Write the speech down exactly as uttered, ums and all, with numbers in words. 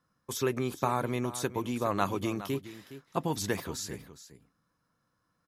Posledních pár minut se podíval na hodinky a povzdechl si.